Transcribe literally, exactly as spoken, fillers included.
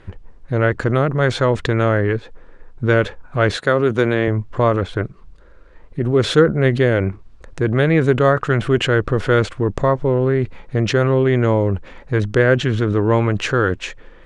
and I could not myself deny it, that I scouted the name Protestant. It was certain again that many of the doctrines which I professed were popularly and generally known as badges of the Roman Church,